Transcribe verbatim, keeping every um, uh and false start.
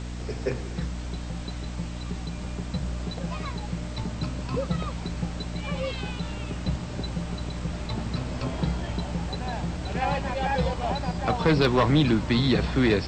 Après avoir mis le pays à feu et à